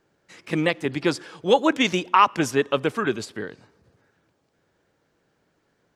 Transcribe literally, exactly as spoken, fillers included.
connected, because what would be the opposite of the fruit of the Spirit?